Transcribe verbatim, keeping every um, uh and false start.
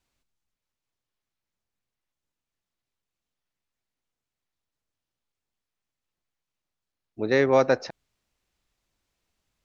मुझे भी बहुत अच्छा